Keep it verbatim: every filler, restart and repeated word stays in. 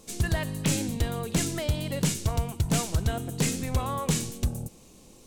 to let me know you made it home. Don't want nothing to be wrong.